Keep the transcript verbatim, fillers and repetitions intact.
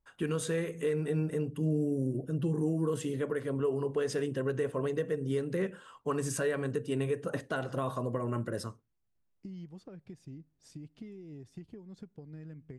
Yo no sé en, en, en tu, en tu rubro si es que, por ejemplo, uno puede ser intérprete de forma independiente o necesariamente tiene que t- estar trabajando para una empresa. Y vos sabés que sí, si es que, si es que uno se pone el empeño